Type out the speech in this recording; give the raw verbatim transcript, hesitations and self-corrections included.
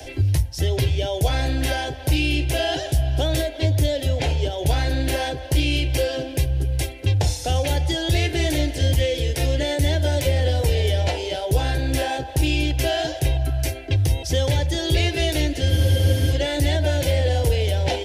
So we are one blood people. Come let me tell you, we are one blood people. Cause what you're living in today, you could never get away. And we are one blood people. So what you're living in today, you could never get away.